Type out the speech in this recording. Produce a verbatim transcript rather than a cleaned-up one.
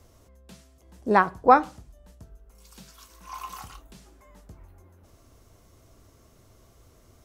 l'acqua,